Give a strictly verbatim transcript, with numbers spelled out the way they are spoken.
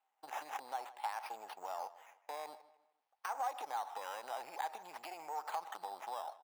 nice passing as well. And I like him out there, and uh, he, I think he's getting more comfortable as well.